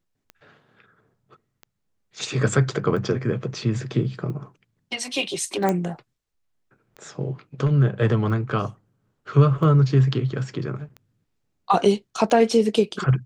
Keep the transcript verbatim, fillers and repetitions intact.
ていうかさっきとかぶっちゃうけど、やっぱチーズケーキかな。チーズケーキ好きなんだ。そう。どんな、え、でもなんか、ふわふわのチーズケーキは好きじゃない？あ、え、硬いチーズケーキ。カル、